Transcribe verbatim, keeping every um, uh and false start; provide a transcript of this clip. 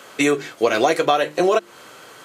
you, what I like about it, and what I